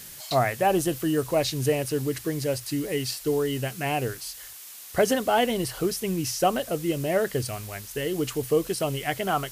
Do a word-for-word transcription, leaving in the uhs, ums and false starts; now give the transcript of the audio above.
All right, that is it for your questions answered, which brings us to a story that matters. President Biden is hosting the Summit of the Americas on Wednesday, which will focus on the economic